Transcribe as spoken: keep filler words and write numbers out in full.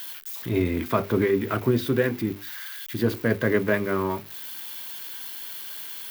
E il fatto che alcuni studenti ci si aspetta che vengano